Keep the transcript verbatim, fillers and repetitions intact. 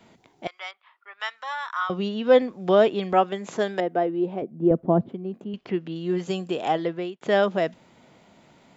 And then remember, uh, we even were in Robinson whereby we had the opportunity to be using the elevator where